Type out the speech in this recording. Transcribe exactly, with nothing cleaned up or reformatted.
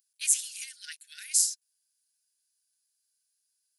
Is he here likewise?